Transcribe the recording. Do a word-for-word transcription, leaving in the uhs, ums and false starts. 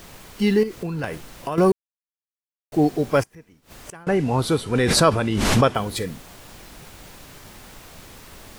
तीले उनलाई अलौको उपस्थिति चाँडै महसुस हुनेछ भनी बताउँछिन्।